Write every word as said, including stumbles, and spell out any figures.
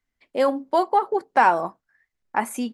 Es un poco ajustado. Así